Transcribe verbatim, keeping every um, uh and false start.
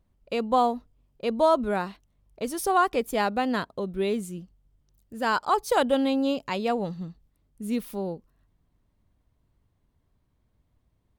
Ebol, ebol bra, esuso waketiaba na obrezi. Za ochi odo no nyi ayɛ wo ho. Zifo.